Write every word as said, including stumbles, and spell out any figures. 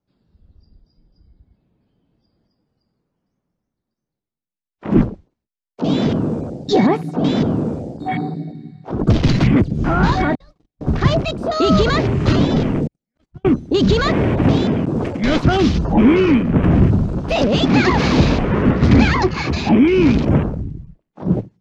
Yes. 行きます。行きます。皆さん。うん。でいた。うん。